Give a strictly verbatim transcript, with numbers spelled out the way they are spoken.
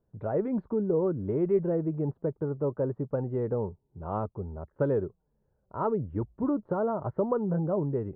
Driving స్కూల్లో lady driving ఇన్స్ట్రక్టర్తో కలిసి పనిచేయడం నాకు నచ్చలేదు. ఆమె ఎప్పుడూ చాలా అసంబంధంగా ఉండేది.